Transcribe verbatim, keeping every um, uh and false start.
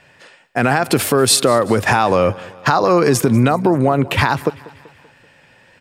And I have to first start with Hallow. Hallow is the number one Catholic